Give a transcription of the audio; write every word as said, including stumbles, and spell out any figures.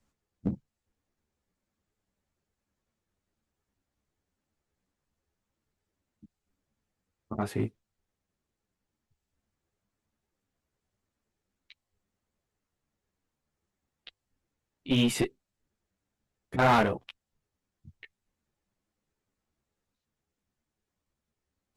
Así. Y se, claro,